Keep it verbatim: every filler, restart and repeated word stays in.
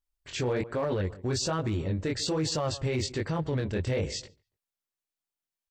Bok choy, garlic, wasabi and thick soy sauce paste to complement the taste.